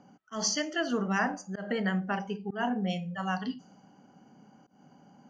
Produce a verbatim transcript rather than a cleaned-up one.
Els centres urbans depenen particularment de l'agricultura.